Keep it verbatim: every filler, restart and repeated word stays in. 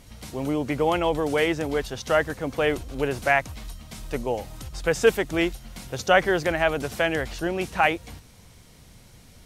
when we will be going over ways in which a striker can play with his back to goal. Specifically, the striker is going to have a defender extremely tight